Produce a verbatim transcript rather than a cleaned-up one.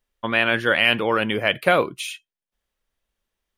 manager and or a new head coach.